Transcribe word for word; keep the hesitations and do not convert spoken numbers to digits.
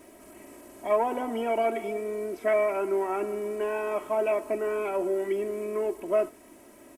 أولم ير الإنسان أنا خلقناه من نطفة